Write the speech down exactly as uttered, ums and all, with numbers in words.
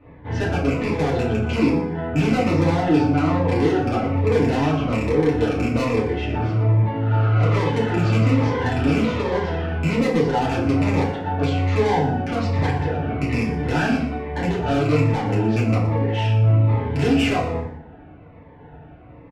September two thousand two, Luna Mazar is now a roadblock for a large number of Delhi borough issues. Across different cities and many stores, Luna Mazar has developed a strong trust factor between the brand and the urban families in Bangladesh. They shop